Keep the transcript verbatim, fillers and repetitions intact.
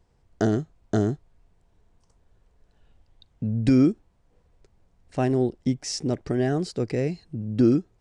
un, un. deux. Final X not pronounced, ok. deux.